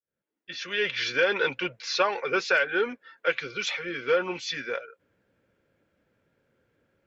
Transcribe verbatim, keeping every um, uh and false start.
Iswi agejdan n tuddsa d aseɛlem akked d useḥbiber n umsider.